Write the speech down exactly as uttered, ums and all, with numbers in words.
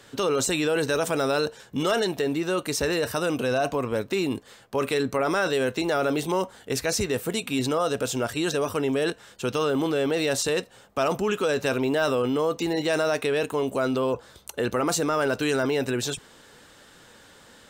Todos los seguidores de Rafa Nadal no han entendido que se haya dejado enredar por Bertín, porque el programa de Bertín ahora mismo es casi de frikis, ¿no? De personajillos de bajo nivel, sobre todo del mundo de Mediaset, para un público determinado. No tiene ya nada que ver con cuando el programa se llamaba En la tuya y en la mía en televisión.